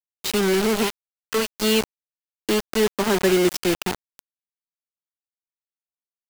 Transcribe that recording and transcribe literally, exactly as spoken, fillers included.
नहीं है, तो ये एक बहुत बड़ी मिस्टेक है।